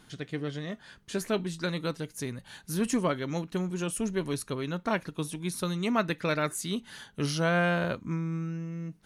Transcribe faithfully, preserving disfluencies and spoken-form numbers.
że takie wrażenie, przestał być dla niego atrakcyjny. Zwróć uwagę, ty mówisz o służbie wojskowej, no tak, tylko z drugiej strony nie ma deklaracji, że mm,